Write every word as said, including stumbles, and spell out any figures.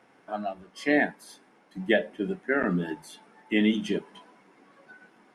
another chance to get to the pyramids in Egypt.